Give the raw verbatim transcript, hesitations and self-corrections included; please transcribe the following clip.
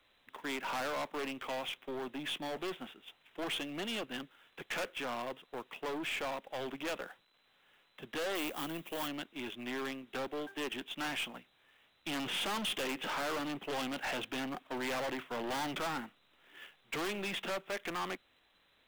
create higher operating costs for these small businesses, forcing many of them to cut jobs or close shop altogether. Today, unemployment is nearing double digits nationally. In some states, higher unemployment has been a reality for a long time. During these tough economic